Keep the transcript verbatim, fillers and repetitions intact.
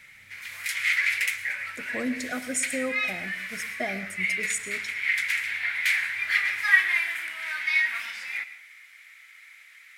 The point of the steel pen was bent and twisted.